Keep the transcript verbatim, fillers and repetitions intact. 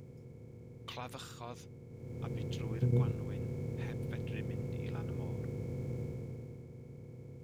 Clafychodd a bu drwy'r gwanwyn heb fedru mynd i lan y môr.